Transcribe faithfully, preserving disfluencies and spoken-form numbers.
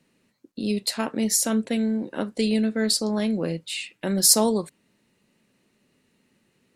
You taught me something of the universal language and the soul of